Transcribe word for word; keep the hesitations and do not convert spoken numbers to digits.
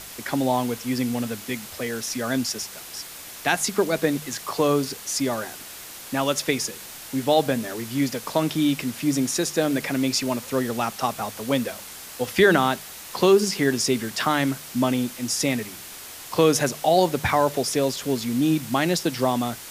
that come along with using one of the big player C R M systems. That secret weapon is closed C R M. Now let's face it, we've all been there. We've used a clunky, confusing system that kind of makes you want to throw your laptop out the window. Well, fear not, Close is here to save your time, money, and sanity. Close has all of the powerful sales tools you need, minus the drama,